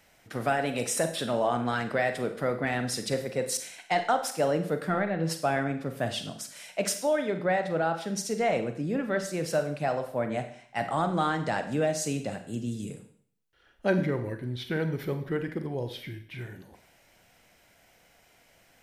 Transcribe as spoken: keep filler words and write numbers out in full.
providing exceptional online graduate programs, certificates, and upskilling for current and aspiring professionals. Explore your graduate options today with the University of Southern California at online dot u s c dot e d u. I'm Joe Morgenstern, the film critic of the Wall Street Journal.